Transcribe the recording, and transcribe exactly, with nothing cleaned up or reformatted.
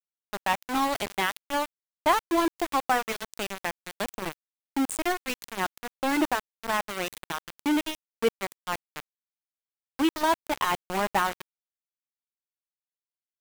professional in Nashville that wants to help our real estate investor listeners, consider reaching out to learn about collaboration opportunities with this podcast. We'd love to add more value.